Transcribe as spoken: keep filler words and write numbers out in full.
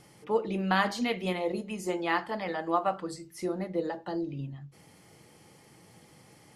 L'immagine viene ridisegnata nella nuova posizione della pallina.